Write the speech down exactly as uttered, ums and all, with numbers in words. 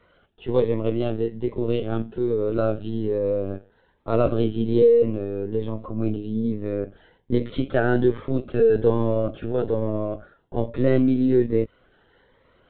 Tu vois, j'aimerais bien découvrir un peu la vie euh, à la brésilienne, euh, les gens comment ils vivent, euh, les petits terrains de foot euh, dans, tu vois, dans, en plein milieu des